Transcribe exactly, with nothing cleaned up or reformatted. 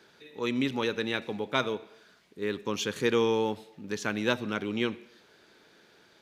Hoy mismo ya tenía convocado el consejero de Sanidad una reunión